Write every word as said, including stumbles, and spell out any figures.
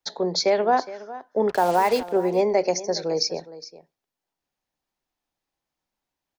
es conserva un calvari provinent d'aquesta església.